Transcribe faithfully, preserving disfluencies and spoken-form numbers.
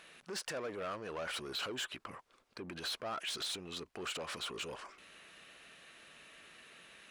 This telegram he left with his housekeeper to be dispatched as soon as the post office was open.